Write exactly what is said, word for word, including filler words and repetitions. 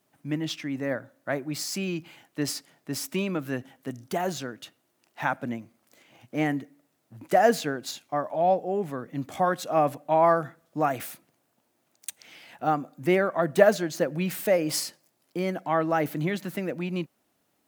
ministry there, right? We see this, this theme of the, the desert happening. And deserts are all over in parts of our life. Um, there are deserts that we face in our life. And here's the thing that we need